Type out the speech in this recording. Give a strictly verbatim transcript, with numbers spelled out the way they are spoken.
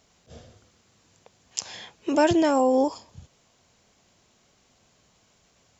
барнаул